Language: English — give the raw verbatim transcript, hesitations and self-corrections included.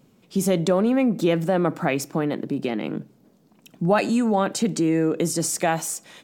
He said, don't even give them a price point at the beginning. What you want to do is discuss